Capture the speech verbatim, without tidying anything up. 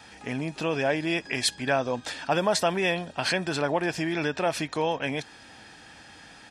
el nitro de aire expirado. Además, también agentes de la Guardia Civil de Tráfico en